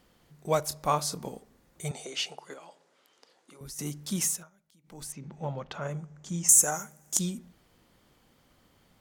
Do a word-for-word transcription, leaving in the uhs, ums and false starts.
What's possible in Haitian Creole? You will say qui ça, qui possible. One more time. Qui ça, qui